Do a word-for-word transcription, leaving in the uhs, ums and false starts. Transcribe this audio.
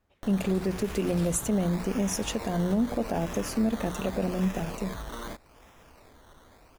Include tutti gli investimenti in società non quotate su mercati regolamentati.